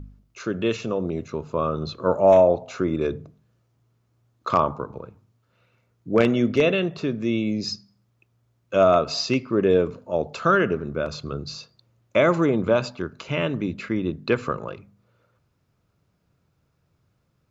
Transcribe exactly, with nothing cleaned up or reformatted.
traditional mutual funds are all treated comparably. When you get into these uh, secretive alternative investments, every investor can be treated differently.